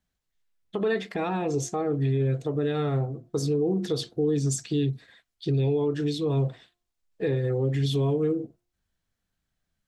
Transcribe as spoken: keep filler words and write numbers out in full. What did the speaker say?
trabalhar de casa, sabe? É, trabalhar fazendo outras coisas que, que não o audiovisual. É, o audiovisual eu